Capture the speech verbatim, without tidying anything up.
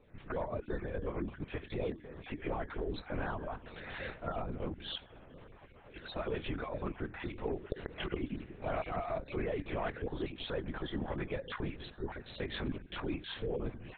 got a limit of one hundred fifty-eight A P I calls an hour. Uh, oops. So if you've got one hundred people, three, uh, three A P I calls each, say, because you want to get tweets, six hundred tweets for them,